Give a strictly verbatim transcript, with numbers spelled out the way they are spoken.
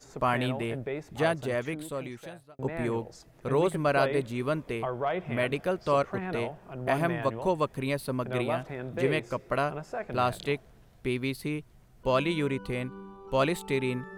ਪਾਣੀ ਦੇ ਜਾਂ ਜੈਵਿਕ ਸੋਲਿਊਸ਼ਨਜ਼ ਦਾ ਉਪਯੋਗ ਰੋਜ਼ਮर्रा ਦੇ ਜੀਵਨ ਤੇ ਮੈਡੀਕਲ ਤੌਰ ਉੱਤੇ ਅਹਿਮ ਵੱਖੋ ਵੱਖਰੀਆਂ ਸਮੱਗਰੀਆਂ ਜਿਵੇਂ ਕੱਪੜਾ, ਪਲਾਸਟਿਕ, ਪੀ ਵੀ ਸੀ, ਪੋਲੀਯੂਰੀਥੇਨ, ਪੋਲੀਸਟੀਰੀਨ